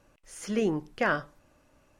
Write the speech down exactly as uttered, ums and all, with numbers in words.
slinka